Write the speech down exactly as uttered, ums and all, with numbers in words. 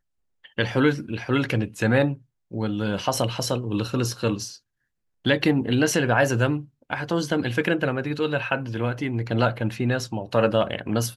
الحلول الحلول كانت زمان، واللي حصل حصل واللي خلص خلص. لكن الناس اللي عايزه دم هتعوز دم. الفكره انت لما تيجي تقول لحد دلوقتي ان كان لا كان في ناس معترضه، يعني ناس